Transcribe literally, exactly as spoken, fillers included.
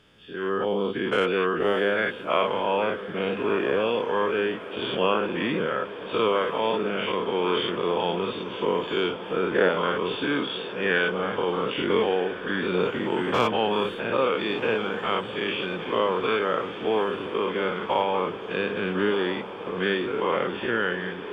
Zero because they were drug addicts, alcoholics, mentally ill, or they just wanted to be there. So I called the National Coalition for the Homeless and spoke to this guy, Michael Stoops, and Michael went through the whole reason that people become homeless. And I thought it'd be a ten minute conversation, and two hours later I was floored to still get a call and, and really amazed at what I was hearing.